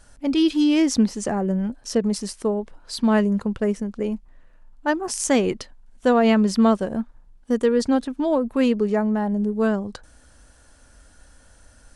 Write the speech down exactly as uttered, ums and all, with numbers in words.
"Indeed he is, Missus Allen," said Missus Thorpe, smiling complacently. "I must say it, though I am his mother, that there is not a more agreeable young man in the world."